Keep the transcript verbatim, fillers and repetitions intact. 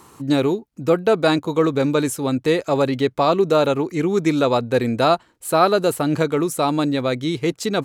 ತಜ್ಞರು, ದೊಡ್ಡ ಬ್ಯಾಂಕುಗಳು ಬೆಂಬಲಿಸುವಂತೆ ಅವರಿಗೆ ಪಾಲುದಾರರು ಇರುವುದಿಲ್ಲವಾದ್ದರಿಂದ ಸಾಲದ ಸಂಘಗಳು ಸಾಮಾನ್ಯವಾಗಿ ಹೆಚ್ಚಿನ